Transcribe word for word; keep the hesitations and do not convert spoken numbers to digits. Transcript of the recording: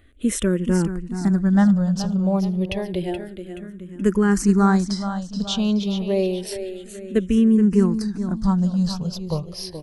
He started up, and the remembrance of the morning returned to him. The glassy light, the changing rays, the beaming gilt upon the useless books.